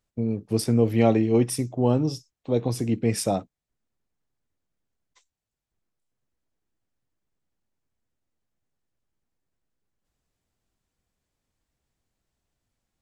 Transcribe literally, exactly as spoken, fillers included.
Com você novinho ali, oito cinco anos, tu vai conseguir pensar.